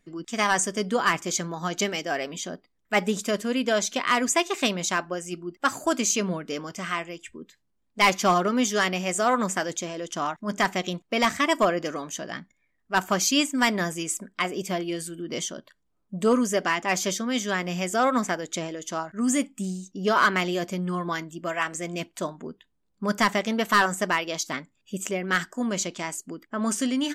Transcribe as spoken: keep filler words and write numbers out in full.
بود که توسط دو ارتش مهاجم اداره میشد و دیکتاتوری داشت که عروسک خیمه شب بازی بود و خودش یه مرده متحرک بود. در چهارم ژوئن هزار و نهصد و چهل و چهار متفقین بالاخره وارد روم شدند و فاشیسم و نازیسم از ایتالیا زدوده شد. دو روز بعد در ششم ژوئن هزار و نهصد و چهل و چهار روز دی یا عملیات نورماندی با رمز نپتون بود. متفقین به فرانسه برگشتند. هیتلر محکوم به شکست بود و موسولینی